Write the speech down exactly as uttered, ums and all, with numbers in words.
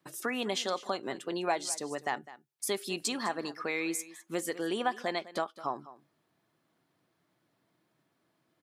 a free initial appointment when you register with them. So if you do have any queries, visit leva clinic dot com.